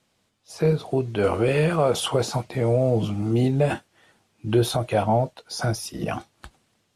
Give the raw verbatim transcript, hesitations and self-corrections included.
seize route de Revers, soixante et onze mille deux cent quarante Saint-Cyr